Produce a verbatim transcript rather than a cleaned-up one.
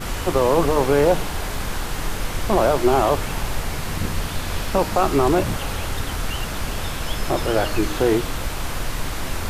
The dog over here. Well, I have now. No pattern on it. Not that I can see.